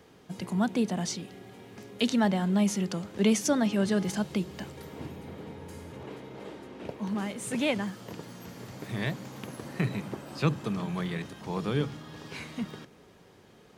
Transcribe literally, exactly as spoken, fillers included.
って困っていたらしい。駅まで案内すると嬉しそうな表情で去っていった。お前すげえな。えちょっとの思いやりと行動よ。